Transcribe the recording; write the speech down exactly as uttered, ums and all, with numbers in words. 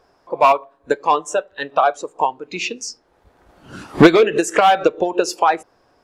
About the concept and types of competitions. We're going to describe the Porter's five